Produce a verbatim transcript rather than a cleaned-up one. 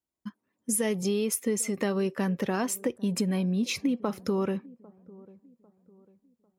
Задействуй световые контрасты и динамичные повторы.